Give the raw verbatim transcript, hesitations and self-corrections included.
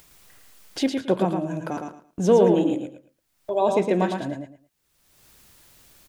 チップとかもなんか象に笑わせてましたね。